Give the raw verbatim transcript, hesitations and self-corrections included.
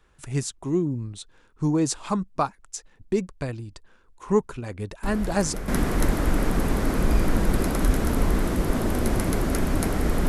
his grooms, who is humpbacked, big-bellied, crook-legged, and as